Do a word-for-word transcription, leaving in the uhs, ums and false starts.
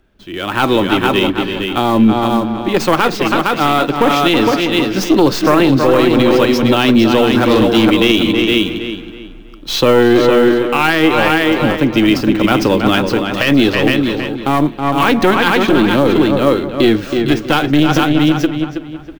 So you got a handle on D V D. Um, um, but yeah, so I have seen it. Uh, the question uh, is, the is, this little Australian boy when he was like when nine years old had it on D V D. So, so I, I, I think D V Ds didn't come out till I was nine, so ten years old. Um, um, I don't actually know if, if that means that means